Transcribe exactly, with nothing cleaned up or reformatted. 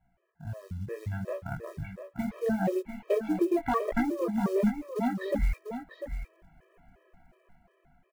بسیار عالی.